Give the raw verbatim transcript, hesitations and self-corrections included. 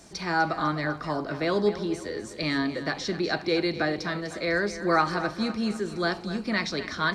tab on there called Available Pieces, and that should be updated by the time this airs, where I'll have a few pieces left. You can actually contact